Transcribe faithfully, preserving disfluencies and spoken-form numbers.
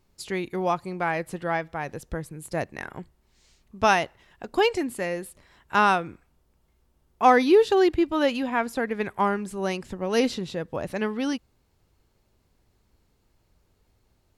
street, you're walking by, it's a drive-by, this person's dead now. But acquaintances um, are usually people that you have sort of an arm's length relationship with, and a really